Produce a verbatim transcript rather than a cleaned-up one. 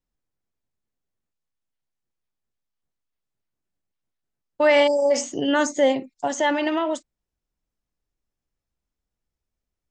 Pues no sé, o sea, a mí no me gusta.